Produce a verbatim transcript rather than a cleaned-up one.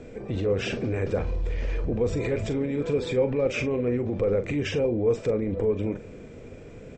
još ne da. U Bosni i Hercegovini jutros je oblačno, na jugu pada kiša, u ostalim područjima